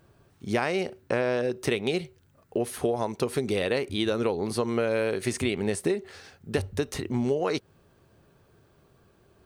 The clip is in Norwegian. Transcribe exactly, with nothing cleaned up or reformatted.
Jeg eh, trenger å få han til å fungere I den rollen som eh, fiskeriminister. Dette må ikke